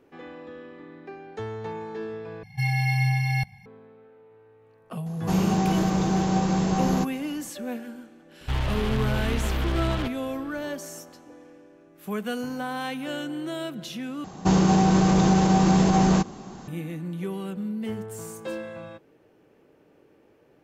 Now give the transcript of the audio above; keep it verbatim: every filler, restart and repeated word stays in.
Arise from your rest, for the Lion of Judah in your midst.